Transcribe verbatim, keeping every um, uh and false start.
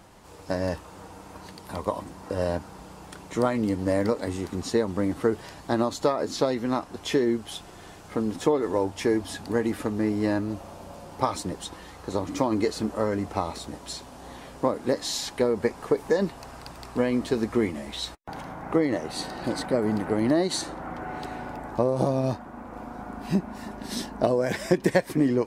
Uh, I've got uh, geranium there, look, as you can see I'm bringing through, and I started saving up the tubes from the toilet roll tubes ready for me um, parsnips, because I'll try and get some early parsnips. Right, let's go a bit quick then, round to the greenhouse. Greenhouse, let's go in the greenhouse. Oh, oh well, it definitely looks